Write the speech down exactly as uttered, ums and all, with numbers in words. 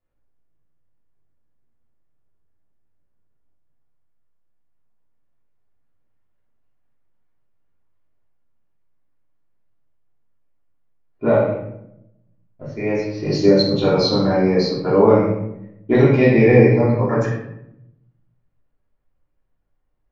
Claro, así es, sí, sí, tienes mucha razón ahí eso, pero bueno, yo creo que ya te iré dejando, Jorge.